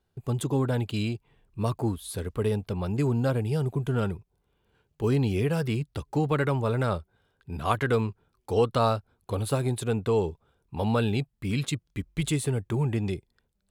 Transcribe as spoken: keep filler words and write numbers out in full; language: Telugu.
పంచుకోవడానికి మాకు సరిపడేంత మంది ఉన్నారని అనుకుంటున్నాను. పోయిన ఏడాది తక్కువ పడటం వలన నాటడం, కోత కొనసాగించడంతో మమ్మల్ని పీల్చి పిప్పి చేసినట్టు ఉండింది.